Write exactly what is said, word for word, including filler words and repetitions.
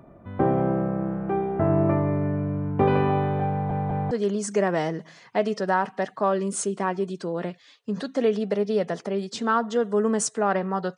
Di Elise Gravel, edito da HarperCollins Italia Editore. In tutte le librerie dal tredici maggio il volume esplora in modo